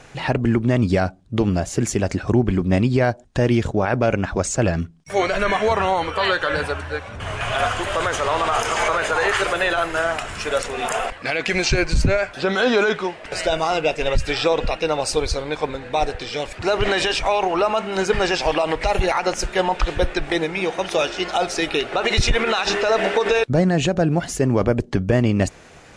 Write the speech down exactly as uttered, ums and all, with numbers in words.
الحرب اللبنانية ضمن سلسلة الحروب اللبنانية تاريخ وعبر نحو السلام. نحن محورنا هون مطلق عليه إذا بدك. خطوط تماثل هون مع خطوط تماثل لآخر ما نيل عنا شراء سوري. نحن كيف نشاهد السلاح؟ جمعية ليكم. السلاح معنا بيعطينا بس تجار بتعطينا مصوري صار ناخذ من بعض التجار. لا بدنا جيش حر ولا ما نلزمنا جيش حر لأنه بتعرفي عدد سكان منطقة بيت تبانة مية وخمسة وعشرين ألف ساكن، ما فيك تشيلي منا عشرة آلاف مقاتل. بين جبل محسن وباب التبانة